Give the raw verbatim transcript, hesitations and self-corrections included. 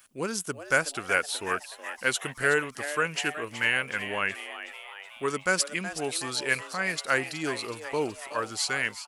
What is the best of that sort, as compared with the friendship of man and wife, where the best impulses and highest ideals of both are the same?